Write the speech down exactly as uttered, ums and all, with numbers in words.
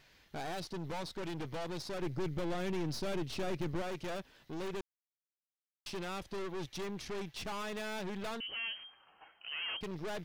Uh, Aston Boss got into bother, so did Good Baloney, and so did Shaker Breaker. Leader after it was Gem Tree China, who lunged and grabbed